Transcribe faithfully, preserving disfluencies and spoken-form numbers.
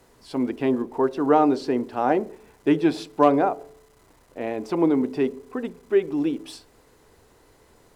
some of the kangaroo courts around the same time, they just sprung up. And some of them would take pretty big leaps.